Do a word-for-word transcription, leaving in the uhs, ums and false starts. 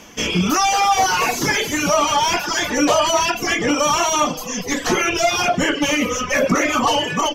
Lord, I thank you, Lord. I thank you, Lord. I thank you, Lord. It could not have been me that bring him home.